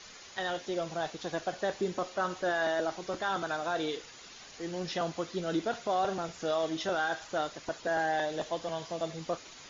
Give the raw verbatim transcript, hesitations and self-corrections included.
è nell'ottica dei comprometti, cioè se per te è più importante la fotocamera magari rinunci a un pochino di performance, o viceversa, se per te le foto non sono tanto importanti